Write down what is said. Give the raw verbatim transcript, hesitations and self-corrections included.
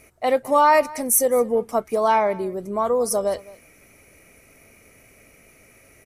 It acquired considerable popularity with models of it.